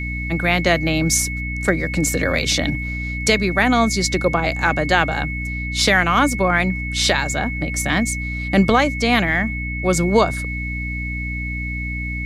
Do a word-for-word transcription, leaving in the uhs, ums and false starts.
and granddad names for your consideration. Debbie Reynolds used to go by Abba Dabba. Sharon Osbourne, Shazza, makes sense. And Blythe Danner was Woof.